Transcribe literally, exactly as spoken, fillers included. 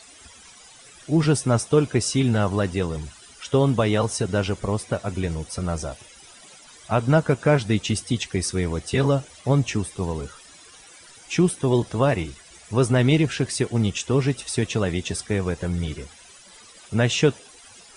Ужас настолько сильно овладел им, что он боялся даже просто оглянуться назад. Однако каждой частичкой своего тела он чувствовал их. Чувствовал тварей, вознамерившихся уничтожить все человеческое в этом мире. Насчет